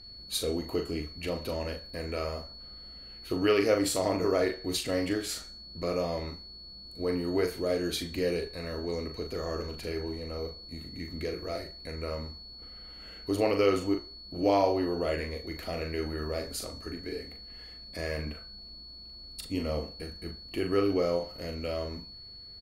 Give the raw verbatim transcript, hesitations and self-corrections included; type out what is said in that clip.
So we quickly jumped on it, and uh, it's a really heavy song to write with strangers, but um, when you're with writers who get it and are willing to put their heart on the table, you know, you you can get it right. And um, it was one of those, we, while we were writing it, we kind of knew we were writing something pretty big. And, you know, it, it did really well. And um,